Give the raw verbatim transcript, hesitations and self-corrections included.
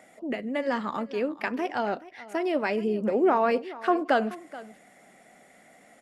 Định nên là họ, kiểu, cảm thấy, ờ, sống như vậy thì đủ rồi, không cần